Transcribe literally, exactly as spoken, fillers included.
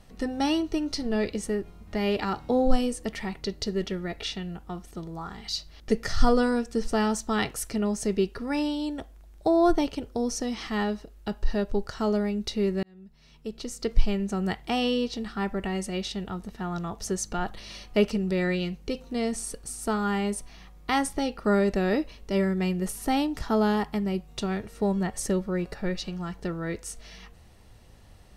The main thing to note is that they are always attracted to the direction of the light. The color of the flower spikes can also be green, or they can also have a purple coloring to them. It just depends on the age and hybridization of the Phalaenopsis, but they can vary in thickness, size. As they grow though, they remain the same color and they don't form that silvery coating like the roots.